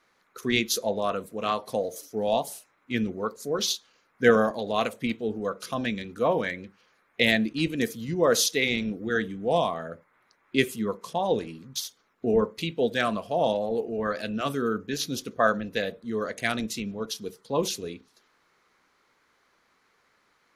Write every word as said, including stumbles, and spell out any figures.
creates a lot of what I'll call froth in the workforce. There are a lot of people who are coming and going, and even if you are staying where you are, if your colleagues or people down the hall or another business department that your accounting team works with closely